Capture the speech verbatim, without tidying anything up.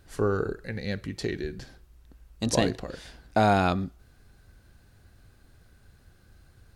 for an amputated Insane. body part. Um,